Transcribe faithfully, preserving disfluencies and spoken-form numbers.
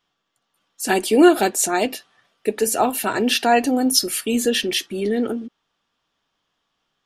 Seit jüngerer Zeit gibt es auch Veranstaltungen zu friesischen Spielen und